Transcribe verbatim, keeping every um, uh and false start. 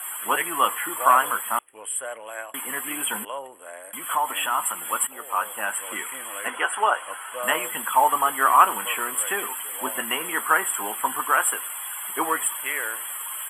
Whether you love true crime or comedy, will settle out interviews or below that, you call the shots on what's in your podcast queue. And guess what? Now you can call them on your auto insurance too, with the Name Your Price tool from Progressive. It works here